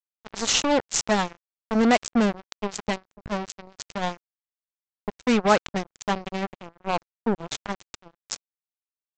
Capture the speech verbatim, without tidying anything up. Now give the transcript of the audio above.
There was a short spell, and the next moment he was again composed in his chair. The three white men standing over him were rather foolish attitudes.